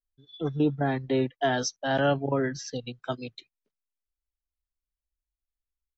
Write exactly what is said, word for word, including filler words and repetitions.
Rebranded as Para World Sailing Committee.